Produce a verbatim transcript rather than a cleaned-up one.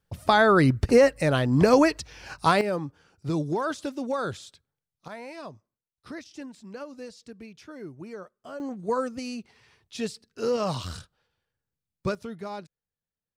a fiery pit, and I know it. I am the worst of the worst. I am. Christians know this to be true. We are unworthy, just ugh. But through God's